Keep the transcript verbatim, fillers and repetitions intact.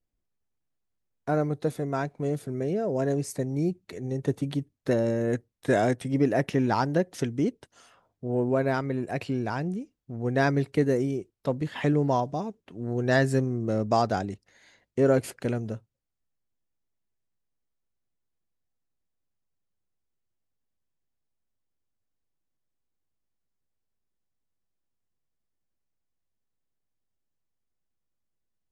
انا متفق معاك مية في المية، وانا مستنيك ان انت تيجي ت... ت... تجيب الاكل اللي عندك في البيت، و... وانا اعمل الاكل اللي عندي، ونعمل كده ايه طبيخ حلو مع بعض، ونعزم بعض عليه. ايه رأيك في الكلام ده؟